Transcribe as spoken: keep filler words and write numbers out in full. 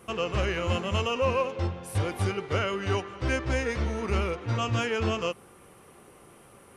La la la la la la la, să ți-l beau eu de pe gură. La la la la.